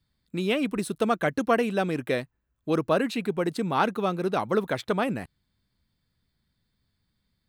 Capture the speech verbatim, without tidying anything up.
நீ ஏன் இப்படி சுத்தமா கட்டுப்பாடே இல்லாம இருக்க? ஒரு பரீட்சைக்கு படிச்சு மார்க் வாங்குறது அவ்வளவு கஷ்டமா என்ன?